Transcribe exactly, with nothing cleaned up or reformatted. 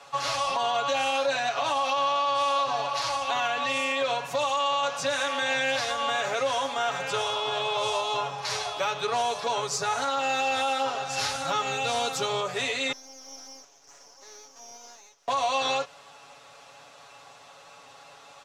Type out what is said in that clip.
مادر آه علی و فاطمه مهر و مهدو قدر و کوثر حمد و توحید